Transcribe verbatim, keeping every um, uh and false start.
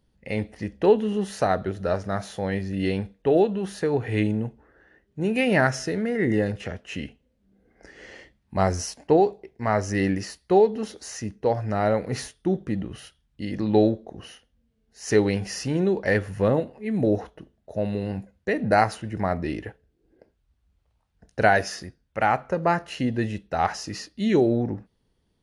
Entre todos os sábios das nações e em todo o seu reino, ninguém há semelhante a ti. Mas, to, mas eles todos se tornaram estúpidos e loucos. Seu ensino é vão e morto, como um pedaço de madeira. Traz-se prata batida de Tarsis e ouro.